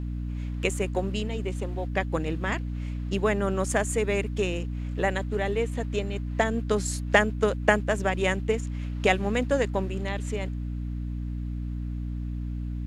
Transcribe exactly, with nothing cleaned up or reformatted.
que se combina y desemboca con el mar, y bueno, nos hace ver que la naturaleza tiene tantos, tanto, tantas variantes que al momento de combinarse